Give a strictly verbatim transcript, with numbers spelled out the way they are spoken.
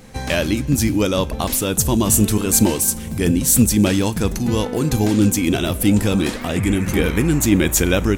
Erleben Sie Urlaub abseits vom Massentourismus. Genießen Sie Mallorca pur und wohnen Sie in einer Finca mit eigenem Pool. Gewinnen Sie mit Celebrity